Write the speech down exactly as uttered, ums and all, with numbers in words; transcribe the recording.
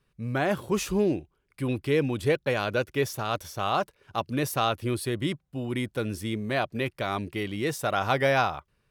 میں خوش ہوں کیونکہ مجھے قیادت کے ساتھ ساتھ اپنے ساتھیوں سے بھی پوری تنظیم میں اپنے کام کے لیے سراہا گیا۔